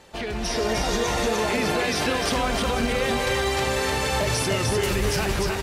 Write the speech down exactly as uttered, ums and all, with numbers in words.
Is there still time for them here? Excellent, really tackled.